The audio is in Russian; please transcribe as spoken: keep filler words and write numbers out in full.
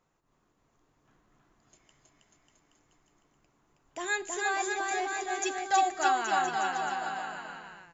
Танцевальный ТикТока.